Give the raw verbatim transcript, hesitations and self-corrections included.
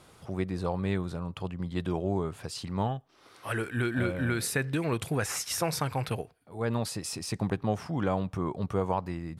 trouver désormais aux alentours du millier d'euros euh, facilement. Oh, le, le, euh, le sept deux, on le trouve à six cent cinquante euros. Ouais, non, c'est, c'est, c'est complètement fou. Là, on peut, on peut avoir des,